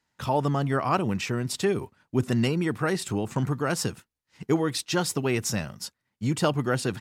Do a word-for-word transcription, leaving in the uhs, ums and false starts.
Call them on your auto insurance too with the Name Your Price tool from Progressive. It works just the way it sounds. You tell Progressive